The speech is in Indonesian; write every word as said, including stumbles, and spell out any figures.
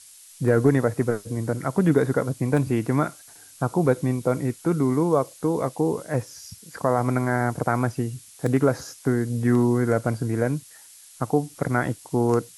Jago nih pasti badminton. Aku juga suka badminton sih. Cuma aku badminton itu dulu waktu aku S sekolah menengah pertama sih. Tadi kelas tujuh, delapan, sembilan. Aku pernah ikut